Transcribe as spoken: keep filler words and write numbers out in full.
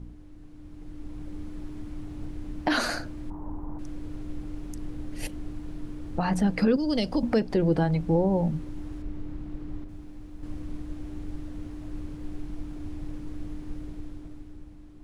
맞아. 결국은 에코백 들고 다니고.